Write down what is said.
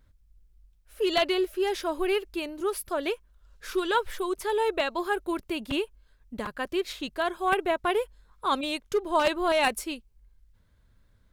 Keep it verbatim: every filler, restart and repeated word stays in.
Philadelphia শহরের কেন্দ্রস্থলে সুলভ শৌচালয় ব্যবহার করতে গিয়ে ডাকাতির শিকার হওয়ার ব্যাপারে আমি একটু ভয়ে ভয়ে আছি।